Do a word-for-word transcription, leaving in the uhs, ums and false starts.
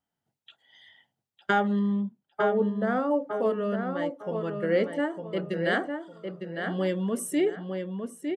Um, I would now call on my co-moderator, Edna, Edna Mwemusi, Mwemusi,